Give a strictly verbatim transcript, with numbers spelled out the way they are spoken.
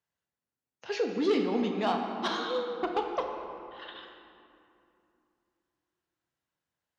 他是无业游民啊。